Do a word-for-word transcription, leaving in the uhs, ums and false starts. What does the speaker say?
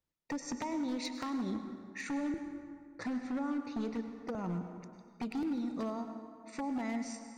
The Spanish army soon confronted them, beginning a four-month